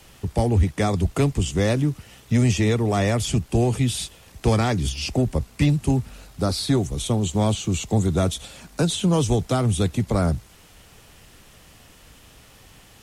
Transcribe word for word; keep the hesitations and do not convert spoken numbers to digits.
o Paulo Ricardo Campos Velho e o engenheiro Laércio Torres, Torales, desculpa, Pinto da Silva, são os nossos convidados. Antes de nós voltarmos aqui para